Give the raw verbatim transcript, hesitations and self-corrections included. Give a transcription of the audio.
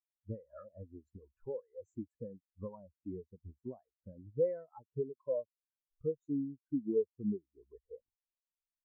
There, as is notorious, he spent the last years of his life, and there I came across persons who were familiar with him.